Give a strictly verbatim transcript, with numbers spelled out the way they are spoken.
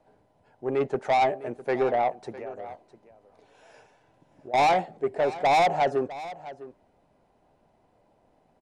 We need to try and figure it out together. Why? Because God has in